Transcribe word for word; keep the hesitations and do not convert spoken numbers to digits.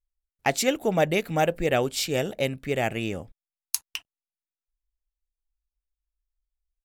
Achiel kuom adek mar piero auchiel en piero ariyo.